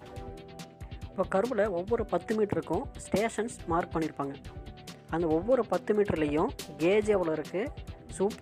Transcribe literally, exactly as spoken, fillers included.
இப்போ கர்வில் ஒவ்வொரு பத்து மீட்டருக்கும் ஸ்டேஷன்ஸ் மார்க் பண்ணியிருப்பாங்க. அந்த ஒவ்வொரு பத்து மீட்டர்லேயும் கேஜ் எவ்வளோ இருக்குது, சூப்